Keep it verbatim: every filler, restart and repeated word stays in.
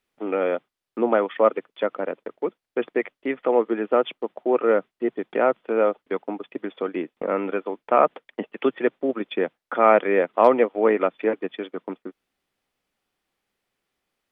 nu mai ușoară decât cea care a trecut. Respectiv, s-au mobilizat și procură de pe piață biocombustibili solizi. În rezultat, instituțiile publice care au nevoie la fel de acești biocombustibili